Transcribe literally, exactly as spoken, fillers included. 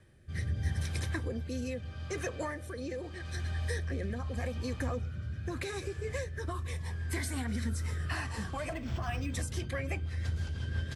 I wouldn't be here if it weren't for you. I am not letting you go, okay? Oh, there's the ambulance. We're gonna be fine. You just keep breathing.